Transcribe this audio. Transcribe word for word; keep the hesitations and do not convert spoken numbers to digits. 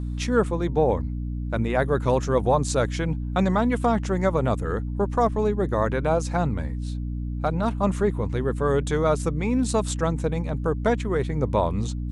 cheerfully borne, and the agriculture of one section and the manufacturing of another were properly regarded as handmaids, and not unfrequently referred to as the means of strengthening and perpetuating the bonds